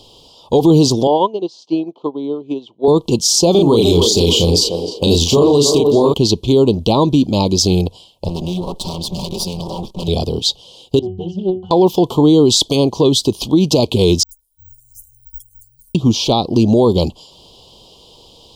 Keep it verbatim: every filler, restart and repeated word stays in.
Over his long and esteemed career, he has worked at seven radio stations, and his journalistic work has appeared in Downbeat Magazine and the New York Times Magazine, along with many others. His busy and colorful career has spanned close to three decades. Who shot Lee Morgan.